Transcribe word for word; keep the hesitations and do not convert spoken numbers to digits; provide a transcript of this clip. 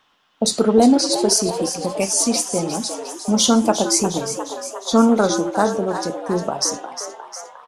Els problemes específics d'aquests sistemes no són cap accident, són el resultat de l'objectiu bàsic.